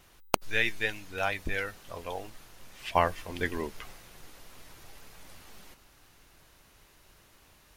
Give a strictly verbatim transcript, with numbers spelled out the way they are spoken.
They then die there alone, far from the group.